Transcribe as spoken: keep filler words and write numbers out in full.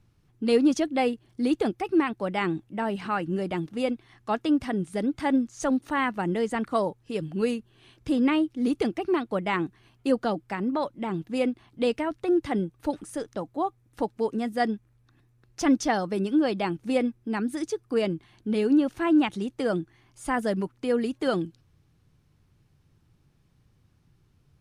Nếu như trước đây, lý tưởng cách mạng của Đảng đòi hỏi người đảng viên có tinh thần dấn thân, xông pha vào nơi gian khổ, hiểm nguy, thì nay lý tưởng cách mạng của Đảng yêu cầu cán bộ đảng viên đề cao tinh thần phụng sự Tổ quốc, phục vụ nhân dân. Trăn trở về những người đảng viên nắm giữ chức quyền nếu như phai nhạt lý tưởng, xa rời mục tiêu lý tưởng